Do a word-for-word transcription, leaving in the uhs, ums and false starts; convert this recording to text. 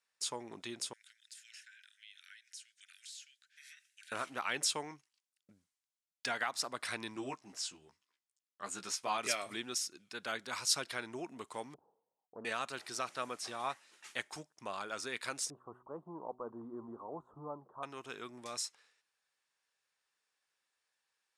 Song und den Song können wir uns vorstellen, irgendwie Einzug und Auszug. Und dann hatten wir einen Song, da gab es aber keine Noten zu. Also das war das ja. Problem, dass, da, da hast du halt keine Noten bekommen. Und er hat halt gesagt damals, ja, er guckt mal. Also er kann es nicht versprechen, ob er die irgendwie raushören kann oder irgendwas.